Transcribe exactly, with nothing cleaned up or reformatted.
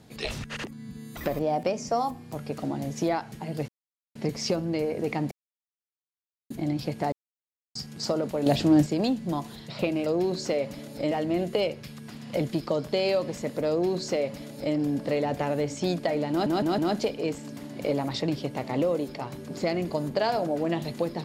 Pérdida de peso, porque como les decía, hay restricción de, de cantidad en la ingesta de alimentos solo por el ayuno en sí mismo. Produce generalmente el picoteo que se produce entre la tardecita y la no, no, noche es la mayor ingesta calórica. Se han encontrado como buenas respuestas